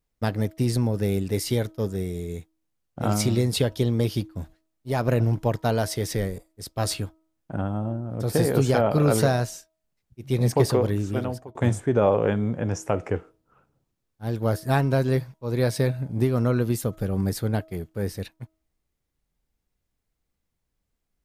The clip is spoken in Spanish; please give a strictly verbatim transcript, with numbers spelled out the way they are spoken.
magnetismo del desierto de el ah. silencio aquí en México y abren un portal hacia ese espacio. Ah, okay. Entonces tú o ya sea, cruzas algo, y tienes poco, que sobrevivir. Suena un poco inspirado en, en Stalker. Algo así. Ándale, podría ser. Digo, no lo he visto, pero me suena que puede ser.